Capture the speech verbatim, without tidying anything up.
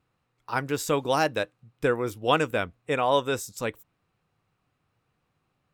I'm just so glad that there was one of them in all of this. It's like,